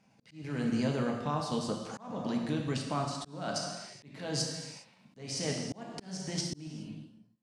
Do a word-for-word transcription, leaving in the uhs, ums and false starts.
Peter and the other apostles a probably good response to us, because they said, what does this mean?